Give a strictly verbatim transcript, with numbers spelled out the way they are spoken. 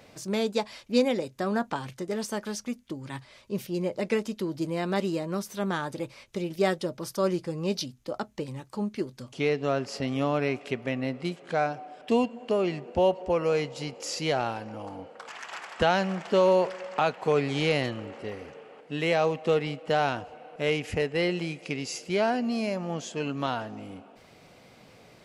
Media viene letta una parte della Sacra Scrittura. Infine la gratitudine a Maria, nostra Madre, per il viaggio apostolico in Egitto appena compiuto. Chiedo al Signore che benedica tutto il popolo egiziano, tanto accogliente, le autorità e i fedeli cristiani e musulmani.